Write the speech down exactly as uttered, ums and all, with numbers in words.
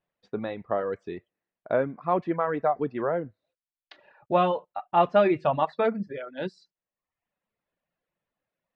the main priority. Um, how do you marry that with your own? Well, I'll tell you, Tom, I've spoken to the owners.